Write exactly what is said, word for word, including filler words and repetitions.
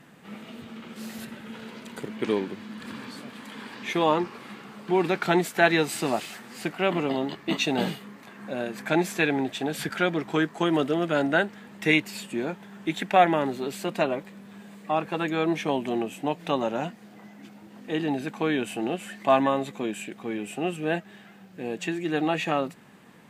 kırk bir oldu. Şu an burada kanister yazısı var. Scrubber'ımın içine, e, kanisterimin içine Scrubber koyup koymadığımı benden teyit istiyor. İki parmağınızı ıslatarak arkada görmüş olduğunuz noktalara elinizi koyuyorsunuz, parmağınızı koyuyorsunuz ve e, çizgilerin aşağı